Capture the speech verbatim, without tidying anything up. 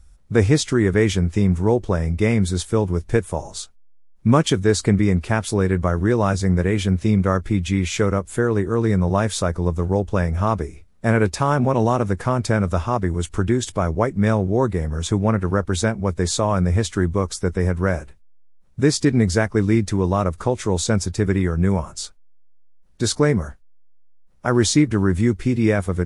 The history of Asian-themed role-playing games is filled with pitfalls. Much of this can be encapsulated by realizing that Asian-themed R P Gs showed up fairly early in the life cycle of the role-playing hobby, and at a time when a lot of the content of the hobby was produced by white male wargamers who wanted to represent what they saw in the history books that they had read. This didn't exactly lead to a lot of cultural sensitivity or nuance. Disclaimer: I received a review P D F of it